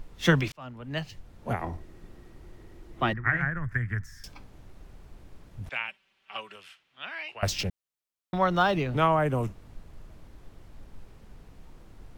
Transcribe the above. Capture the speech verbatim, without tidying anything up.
Sure be fun, wouldn't it? Well, I, I don't think it's that out of All right. question. More than I do. No, I don't.